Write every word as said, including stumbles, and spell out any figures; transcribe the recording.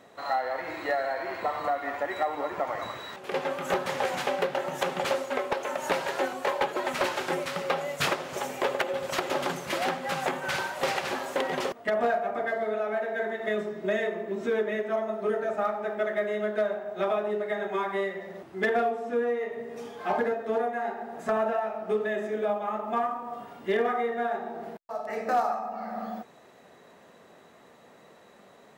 Kayari, India hari, Bangladesh hari, kau hari tamai. Kapa kapa kapa bela වැඩ කරමින් මේ මේ උත්සවයේ මේ තරම දුරට සාර්ථක කර ගැනීමට ලබා දීම ගැන මාගේ මෙම උත්සවයේ අපිට තොරණ සාදා දුන්නේ සිල්වා මහත්මයා ඒ වගේම දෙහිතා